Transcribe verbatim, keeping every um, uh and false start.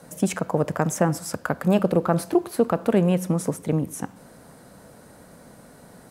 достичь какого-то консенсуса, как некоторую конструкцию, к которой имеет смысл стремиться.